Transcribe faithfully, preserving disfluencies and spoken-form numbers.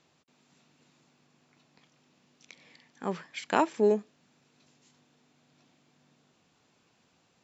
в шкафу